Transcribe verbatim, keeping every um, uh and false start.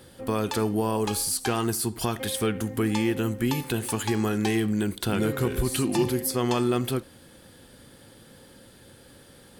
Alter, wow, das ist gar nicht so praktisch, weil du bei jedem Beat einfach hier mal neben dem Tag. Eine kaputte Uhr tickt zweimal am Tag.